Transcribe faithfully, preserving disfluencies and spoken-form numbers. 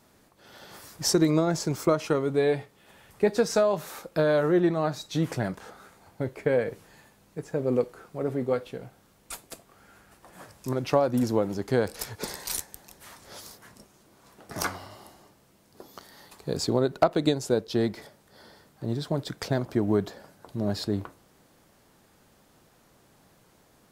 You're sitting nice and flush over there. Get yourself a really nice G-clamp. Okay, let's have a look. What have we got here? I'm going to try these ones, okay? Okay, so you want it up against that jig, and you just want to clamp your wood nicely.